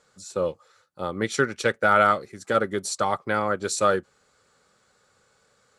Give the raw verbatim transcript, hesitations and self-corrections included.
So uh, make sure to check that out. He's got a good stock now. I just saw he